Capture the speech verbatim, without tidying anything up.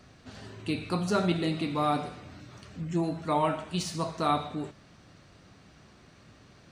कि कब्ज़ा मिलने के बाद जो प्लॉट इस वक्त आपको